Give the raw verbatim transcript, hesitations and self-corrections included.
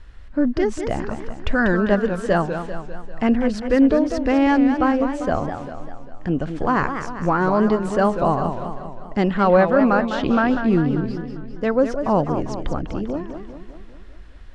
Her distaff turned of itself, and her spindle span by itself, and the flax wound itself off, and however much she might use, there was always plenty left.